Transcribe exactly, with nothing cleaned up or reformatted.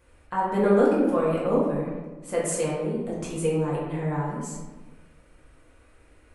"I've been a-looking for you over," said Sammy, a teasing light in her eyes.